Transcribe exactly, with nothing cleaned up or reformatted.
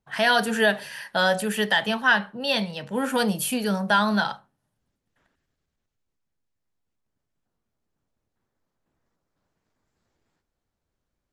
还要就是呃就是打电话面你，也不是说你去就能当的。